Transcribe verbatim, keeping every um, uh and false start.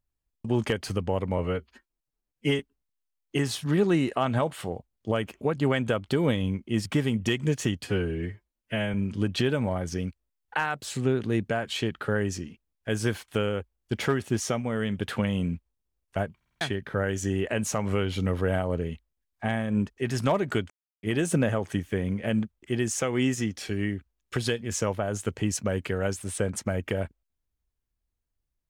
we'll get to the bottom of it. It is really unhelpful. Like what you end up doing is giving dignity to and legitimizing absolutely batshit crazy, as if the, the truth is somewhere in between batshit crazy and some version of reality. And it is not a good, it isn't a healthy thing. And it is so easy to present yourself as the peacemaker, as the sense maker.